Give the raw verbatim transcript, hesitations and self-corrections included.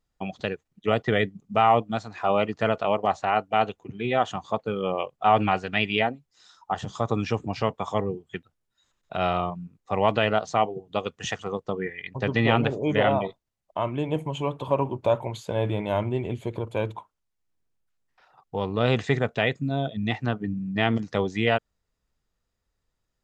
مختلف. دلوقتي بقيت بقعد مثلا حوالي ثلاث او اربع ساعات بعد الكليه عشان خاطر آه، اقعد مع زمايلي يعني، عشان خاطر نشوف مشروع التخرج وكده. آم، فالوضع لا صعب وضاغط بشكل غير طبيعي. انت انتوا الدنيا عندك في بتعملوا ايه الكليه عامله بقى؟ ايه؟ عاملين ايه في مشروع التخرج بتاعكم السنة دي؟ يعني عاملين ايه الفكرة بتاعتكم؟ والله الفكره بتاعتنا ان احنا بنعمل توزيع